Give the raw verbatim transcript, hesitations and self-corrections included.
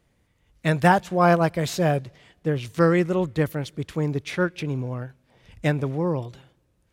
And that's why, like I said, there's very little difference between the church anymore and the world.